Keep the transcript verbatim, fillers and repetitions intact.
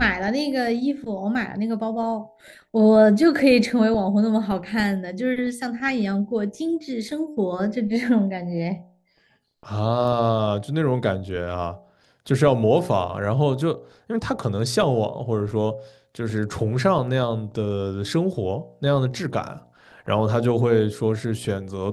买了那个衣服，我买了那个包包，我就可以成为网红那么好看的，就是像他一样过精致生活，就这种感觉。啊，就那种感觉啊，就是要模仿，然后就因为他可能向往或者说就是崇尚那样的生活那样的质感，然后他就会说是选择